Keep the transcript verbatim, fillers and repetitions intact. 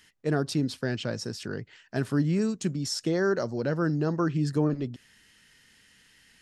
in our team's franchise history. And for you to be scared of whatever number he's going to